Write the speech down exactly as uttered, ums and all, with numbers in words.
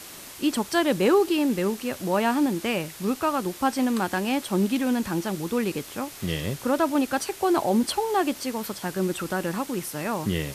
이 적자를 메우긴 메우어야 하는데 물가가 높아지는 마당에 전기료는 당장 못 올리겠죠. 예. 그러다 보니까 채권을 엄청나게 찍어서 자금을 조달을 하고 있어요. 예.